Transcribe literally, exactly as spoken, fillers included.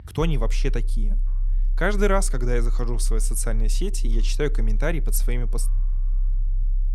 кто они вообще такие. Каждый раз, когда я захожу в свои социальные сети, я читаю комментарии под своими постами.